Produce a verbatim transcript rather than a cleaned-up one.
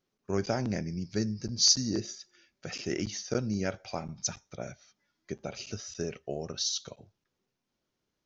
Roedd angen i ni fynd yn syth, felly aethon ni a'r plant adref gyda'r llythyr o'r ysgol.